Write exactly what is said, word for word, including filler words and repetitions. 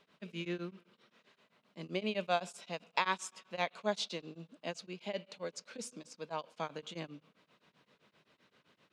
of you and many of us have asked that question as we head towards Christmas without Father Jim.